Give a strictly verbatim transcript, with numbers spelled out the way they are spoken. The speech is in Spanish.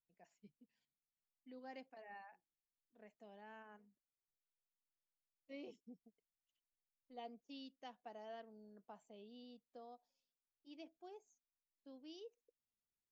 casi. Lugares para restaurar, sí, lanchitas para dar un paseíto. Y después subís